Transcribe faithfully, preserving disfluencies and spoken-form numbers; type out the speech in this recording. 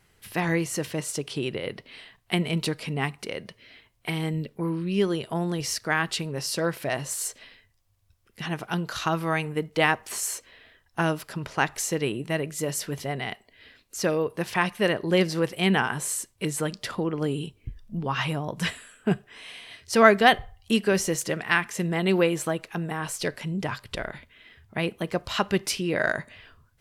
very sophisticated and interconnected. And we're really only scratching the surface, kind of uncovering the depths of complexity that exists within it. So the fact that it lives within us is like totally wild. So our gut ecosystem acts in many ways like a master conductor, right? Like a puppeteer